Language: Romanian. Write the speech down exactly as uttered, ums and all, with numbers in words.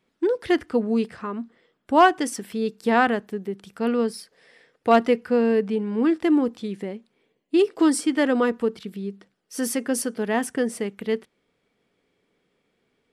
Nu cred că Wickham poate să fie chiar atât de ticălos. Poate că, din multe motive, ei consideră mai potrivit să se căsătorească în secret